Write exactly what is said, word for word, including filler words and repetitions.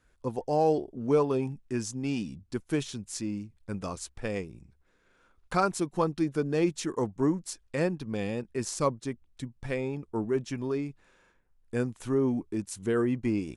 of all willing is need, deficiency, and thus pain. Consequently, the nature of brutes and man is subject to pain originally and through its very being.